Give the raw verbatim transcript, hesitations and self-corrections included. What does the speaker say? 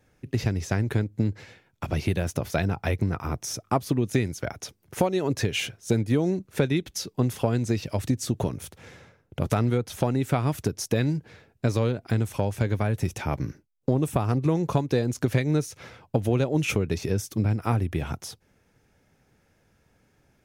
friedlicher nicht sein könnten, aber jeder ist auf seine eigene Art absolut sehenswert. Fonny und Tish sind jung, verliebt und freuen sich auf die Zukunft. Doch dann wird Fonny verhaftet, denn er soll eine Frau vergewaltigt haben. Ohne Verhandlung kommt er ins Gefängnis, obwohl er unschuldig ist und ein Alibi hat.